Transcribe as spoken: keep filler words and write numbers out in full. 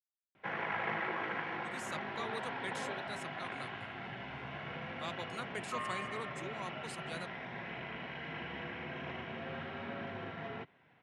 क्योंकि सबका वो जो पेट शो होता है सबका अपना-अपना। तो आप अपना पेट शो फाइंड करो जो आपको सबसे ज़्यादा